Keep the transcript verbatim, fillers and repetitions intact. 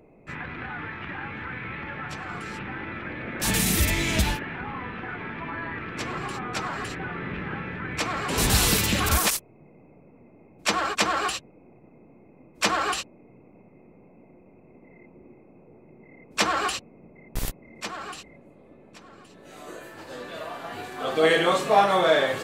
No to je dost, pánové.